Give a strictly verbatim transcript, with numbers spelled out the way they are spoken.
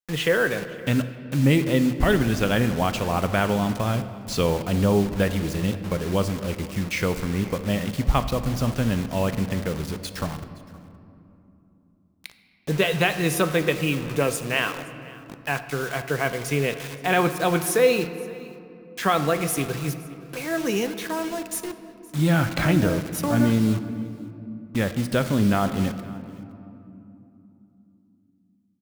Sheridan. And may, and part of it is that I didn't watch a lot of Babylon five, so I know that he was in it, but it wasn't like a huge show for me. But man, he pops up in something, and all I can think of is it's Tron. That that is something that he does now, after after having seen it. And I would I would say Tron Legacy, but he's barely in Tron Legacy. Yeah, kind of. Sort of. I mean, yeah, he's definitely not in it